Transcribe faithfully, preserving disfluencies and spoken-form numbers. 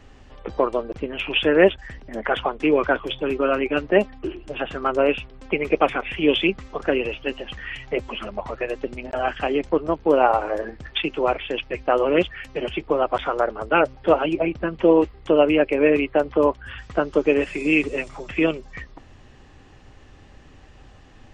por donde tienen sus sedes, en el casco antiguo, el casco histórico de Alicante, esas hermandades tienen que pasar sí o sí por calles estrechas. Eh, pues a lo mejor que determinada calle pues no pueda eh, situarse espectadores, pero sí pueda pasar la hermandad. Hay, hay tanto todavía que ver y tanto, tanto que decidir en función